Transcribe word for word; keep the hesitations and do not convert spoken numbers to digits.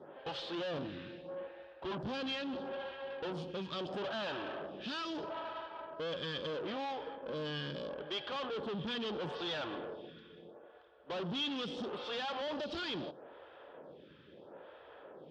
of Siyam, companion of, of Al-Quran. How uh, uh, you uh, become a companion of Siyam? By being with Siyam all the time.